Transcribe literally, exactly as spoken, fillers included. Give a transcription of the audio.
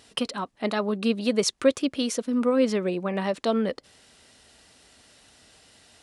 it up, and I will give you this pretty piece of embroidery when I have done it.